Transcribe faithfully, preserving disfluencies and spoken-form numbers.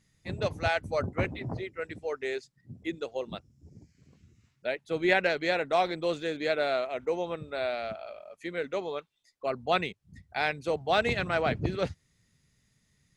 in the flat for twenty-three, twenty-four days in the whole month. Right? So we had a we had a dog in those days. We had a, a Doberman, uh, female Doberman called Bonnie. And so Bonnie and my wife, these were